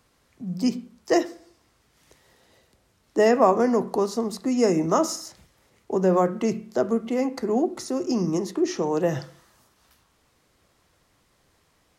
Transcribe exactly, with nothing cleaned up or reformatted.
dytte. Det var vel noe som skulle gjøymas, og det var dytta bort i en krok så ingen skulle se det.